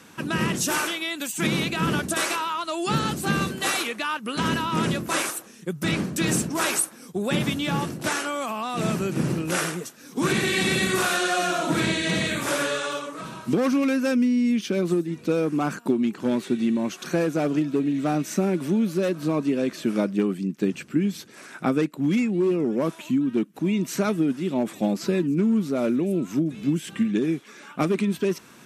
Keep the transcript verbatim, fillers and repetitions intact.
Man shouting in the street, you're gonna take on the world someday. You got blood on your face, a big disgrace, waving your banner all over the place. We will, we will. Bonjour les amis, chers auditeurs, Marc au micro en ce dimanche treize avril deux mille vingt-cinq. Vous êtes en direct sur Radio Vintage Plus avec We Will Rock You de Queen. Ça veut dire en français, nous allons vous bousculer, avec une spéciale